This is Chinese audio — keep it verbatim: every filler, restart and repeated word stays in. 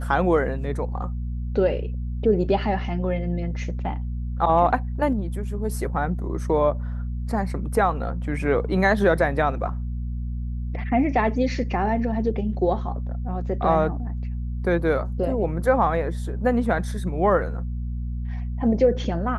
韩国人那种吗？对，就里边还有韩国人在那边吃饭。哦，哎，那你就是会喜欢，比如说蘸什么酱呢？就是应该是要蘸酱的吧？韩式炸鸡是炸完之后他就给你裹好的，然后再端上来这样。对对对，对，我们这好像也是。那你喜欢吃什么味儿的呢？他们就是甜辣。